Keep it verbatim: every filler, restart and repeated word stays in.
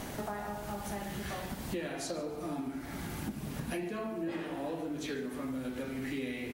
or by outside people? Yeah, so um, I don't know all of the material from the W P A